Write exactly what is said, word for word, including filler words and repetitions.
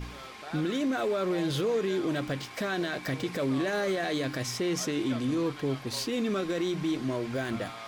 Mlima wa Rwenzori unapatikana katika wilaya ya Kasese iliyopo kusini magharibi mwa Uganda.